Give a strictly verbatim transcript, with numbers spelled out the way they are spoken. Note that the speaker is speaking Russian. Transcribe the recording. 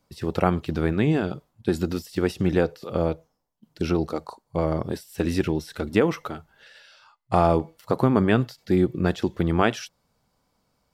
эти вот рамки двойные, то есть до двадцати восьми лет ты жил как, социализировался как девушка, а в какой момент ты начал понимать, что